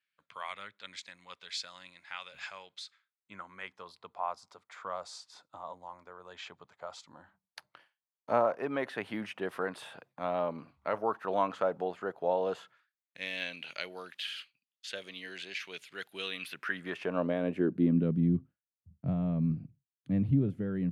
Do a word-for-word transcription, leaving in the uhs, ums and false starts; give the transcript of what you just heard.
or product, understand what they're selling, and how that helps, you know, make those deposits of trust uh, along the relationship with the customer? Uh, it makes a huge difference. Um, I've worked alongside both Rick Wallace, and I worked seven years-ish with Rick Williams, the previous general manager at B M W. Um, and he was very